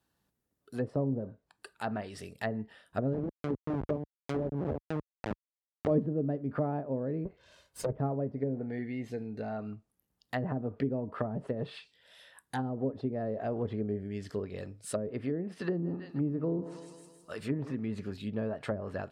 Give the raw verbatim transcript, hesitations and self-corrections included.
the songs are amazing, and I mean, both of them make me cry already. So I can't wait to go to the movies and um and have a big old cry sesh, uh, watching a uh, watching a movie musical again. So if you're interested in musicals, if you're interested in musicals, you know that trailer's out